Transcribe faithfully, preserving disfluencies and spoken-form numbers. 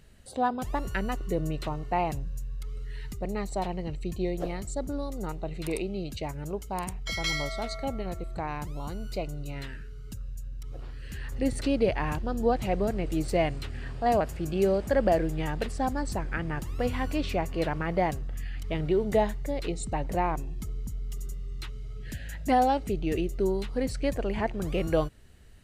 Keselamatan anak demi konten. Penasaran dengan videonya? Sebelum nonton video ini, jangan lupa tekan tombol subscribe dan aktifkan loncengnya. Rizky D A membuat heboh netizen lewat video terbarunya bersama sang anak P H K Syakir Ramadan yang diunggah ke Instagram. Dalam video itu, Rizky terlihat menggendong